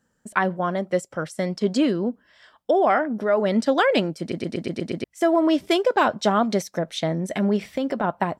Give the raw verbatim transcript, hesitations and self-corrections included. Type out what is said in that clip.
I wanted this person to do or grow into learning to do. So when we think about job descriptions and we think about that